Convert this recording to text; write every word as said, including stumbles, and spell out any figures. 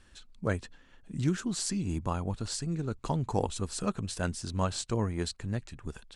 Wait, you shall see by what a singular concourse of circumstances my story is connected with it.